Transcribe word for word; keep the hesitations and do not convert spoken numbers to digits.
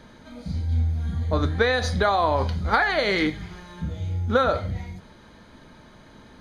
Or the best dog. Hey! Look.